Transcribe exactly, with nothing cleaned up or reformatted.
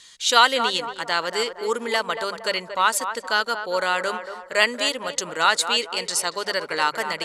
ஷாலினியின் அதாவது ஊர்மிளா மடோன்கரின் பாசத்துக்காக போராடும் ரன்வீர் மற்றும் ராஜ்வீர் என்ற சகோதரர்களாக நடிக்கிறார்.